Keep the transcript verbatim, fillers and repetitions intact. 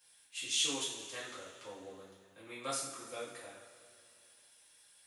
She's short in the temper, poor woman, and we mustn't provoke her.